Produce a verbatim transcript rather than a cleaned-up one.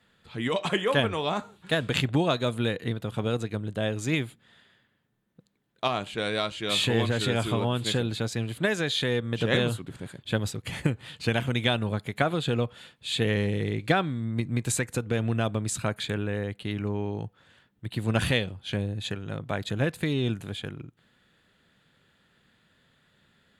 היום ונורא. כן, בחיבור אגב, אם אתה מחבר את זה גם לדייר זיו, אה, שהיה השיר האחרון שהשיר האחרון שעשינו לפני זה, שמדבר... שהם עשו לפני כן. שהם עשו, כן. שאנחנו ניגענו רק כקאבר שלו, שגם מתעסק קצת באמונה במשחק של כאילו, מכיוון אחר, של הבית של הטפילד ושל...